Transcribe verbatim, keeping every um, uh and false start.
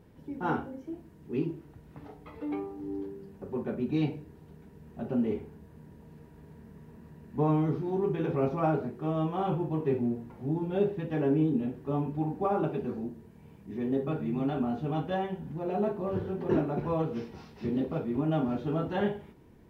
Ah, oui. La porte a piqué. Attendez. Bonjour, belle Françoise, comment vous portez-vous? Vous me faites la mine, comme pourquoi la faites-vous? Je n'ai pas vu mon amant ce matin, voilà la cause, voilà la cause. Je n'ai pas vu mon amant ce matin.